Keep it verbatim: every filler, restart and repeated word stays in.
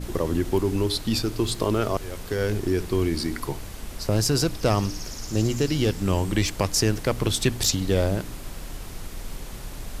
Pravděpodobností se to stane a jaké je to riziko? Stále se zeptám, není tedy jedno, když pacientka prostě přijde